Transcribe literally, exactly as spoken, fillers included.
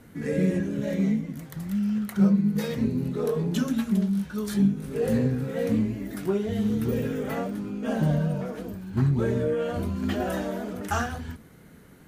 Lady, come and go. Do you go to L A? Where, where I'm at, where I'm at.